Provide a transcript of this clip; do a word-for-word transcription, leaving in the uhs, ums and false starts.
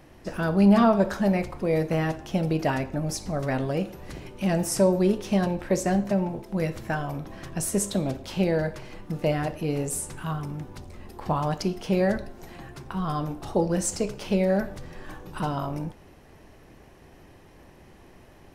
Uh, we now have a clinic where that can be diagnosed more readily, and so we can present them with um, a system of care that is um, quality care, um, holistic care, um,